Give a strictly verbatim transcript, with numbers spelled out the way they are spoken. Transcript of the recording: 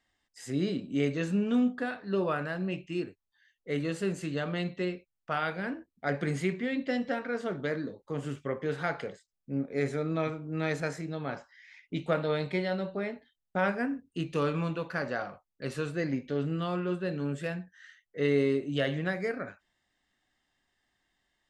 Sí, y ellos nunca lo van a admitir. Ellos sencillamente pagan. Al principio intentan resolverlo con sus propios hackers. Mm, Eso no, no es así nomás. Y cuando ven que ya no pueden, pagan y todo el mundo callado. Esos delitos no los denuncian, eh, y hay una guerra.